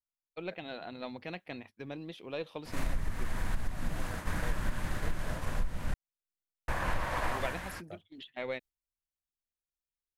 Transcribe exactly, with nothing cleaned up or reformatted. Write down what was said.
اقول لك انا انا لو مكانك كان احتمال مش قليل خالص ان احنا نكسب. وبعدين حاسس الدولفين مش حيوان.